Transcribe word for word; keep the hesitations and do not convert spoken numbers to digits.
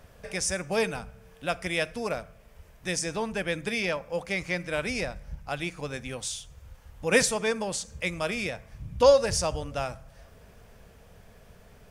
que ser buena la criatura, desde dónde vendría o que engendraría al Hijo de Dios. Por eso vemos en María toda esa bondad.